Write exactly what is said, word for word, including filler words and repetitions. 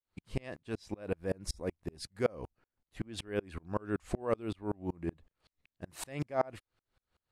You can't just let events like this go. Two Israelis were murdered, four others were wounded, and thank God